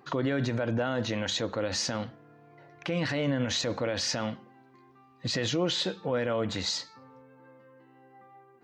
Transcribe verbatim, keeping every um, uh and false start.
escolheu de verdade no seu coração? Quem reina no seu coração? Jesus ou Herodes?